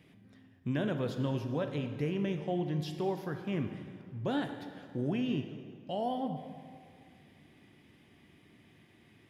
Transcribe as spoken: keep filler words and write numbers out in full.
None of us knows what a day may hold in store for him, but we all